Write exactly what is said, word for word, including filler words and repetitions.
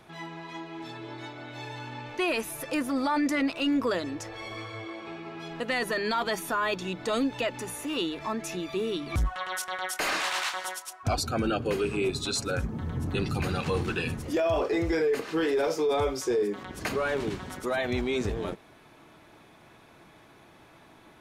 This is London, England. But there's another side you don't get to see on T V. Us coming up over here is just like them coming up over there. Yo, England ain't pretty, that's what I'm saying. Grimy, grimy music, man.